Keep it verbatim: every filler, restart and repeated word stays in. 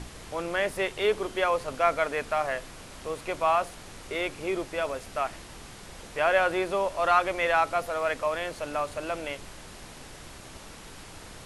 उनमें से एक रुपया वो सदका कर देता है तो उसके पास एक ही रुपया बचता है। प्यारे अजीज़ों, और आगे मेरे आका सरवर कौनैन सल्लल्लाहु अलैहि वसल्लम ने